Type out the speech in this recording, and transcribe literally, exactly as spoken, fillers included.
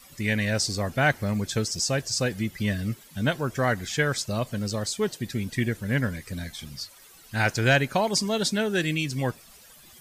The N A S is our backbone, which hosts a site-to-site V P N, a network drive to share stuff, and is our switch between two different internet connections. After that, he called us and let us know that he needs more